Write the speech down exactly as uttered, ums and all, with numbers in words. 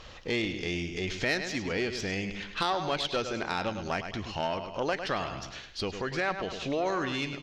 A, a, a fancy way of saying how much does an atom like to hog electrons. So for example, fluorine